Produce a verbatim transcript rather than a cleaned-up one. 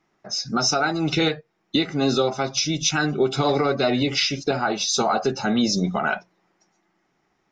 مثلا اینکه یک نظافتچی چند اتاق را در یک شیفت هشت ساعته تمیز می کند.